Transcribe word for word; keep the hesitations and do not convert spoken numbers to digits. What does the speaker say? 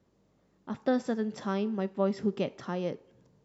after a certain time my voice would get tired